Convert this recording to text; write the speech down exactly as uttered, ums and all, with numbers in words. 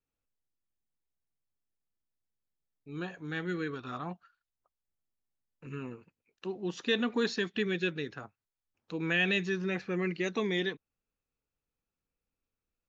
मैं मैं भी वही बता रहा हूँ। हम्म। तो उसके ना कोई सेफ्टी मेजर नहीं था। तो मैंने जिस दिन एक्सपेरिमेंट किया तो मेरे